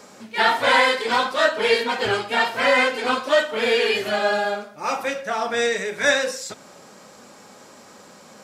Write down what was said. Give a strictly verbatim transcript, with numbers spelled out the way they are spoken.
Café est une entreprise, Matelot Café est une entreprise. A fait armer vaisseau.